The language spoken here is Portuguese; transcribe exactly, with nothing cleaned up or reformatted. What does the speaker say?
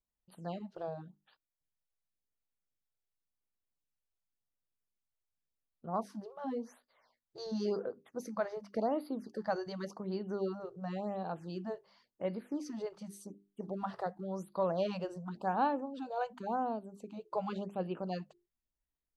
né, pra Nossa, demais. E, tipo assim, quando a gente cresce e fica cada dia mais corrido, né, a vida, é difícil a gente se tipo, marcar com os colegas e marcar: "Ai, vamos jogar lá em casa", não sei o quê, como a gente fazia quando era